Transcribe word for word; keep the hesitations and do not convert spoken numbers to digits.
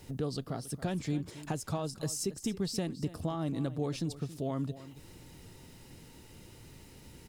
bills across the country has caused a sixty percent decline in abortions performed